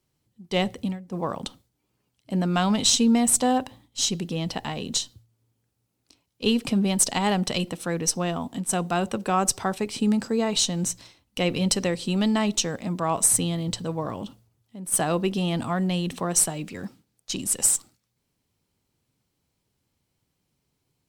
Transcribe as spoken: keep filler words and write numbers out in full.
Death entered the world, and the moment she messed up, she began to age. Eve convinced Adam to eat the fruit as well, and so both of God's perfect human creations gave into their human nature and brought sin into the world. And so began our need for a Savior, Jesus.